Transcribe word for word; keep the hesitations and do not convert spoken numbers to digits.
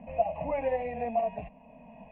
Quit ain't in my